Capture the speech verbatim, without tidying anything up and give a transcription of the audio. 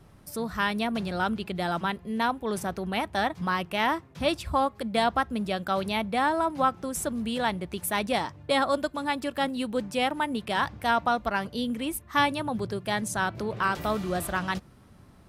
hanya menyelam di kedalaman enam puluh satu meter, maka Hedgehog dapat menjangkaunya dalam waktu sembilan detik saja. Nah, untuk menghancurkan U-boot Jerman nih Kak, kapal perang Inggris hanya membutuhkan satu atau dua serangan